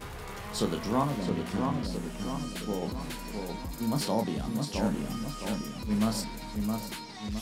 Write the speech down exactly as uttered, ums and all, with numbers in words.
So the drama, so the drama, so the drama. Well, well, we must all be on this journey. We must, we must, we must.